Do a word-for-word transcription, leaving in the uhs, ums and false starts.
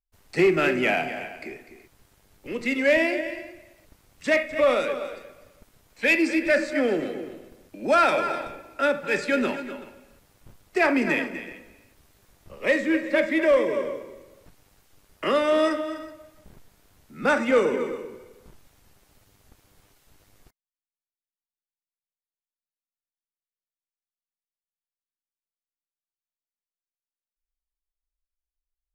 T'es maniaque. Continuez. Jackpot. Félicitations. Waouh. Impressionnant. Terminé. Résultat finaux. un. Mario.